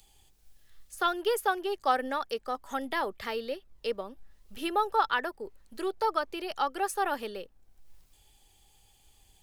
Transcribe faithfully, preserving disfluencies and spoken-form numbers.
ସଙ୍ଗେ ସଙ୍ଗେ କର୍ଣ୍ଣ ଏକ ଖଣ୍ଡା ଉଠାଇଲେ ଏବଂ ଭୀମଙ୍କ ଆଡ଼କୁ ଦ୍ରୁତ ଗତିରେ ଅଗ୍ରସର ହେଲେ ।